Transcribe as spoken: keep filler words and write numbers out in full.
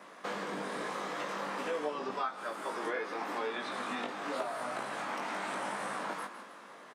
You do one at the back, I've got the raise on for you.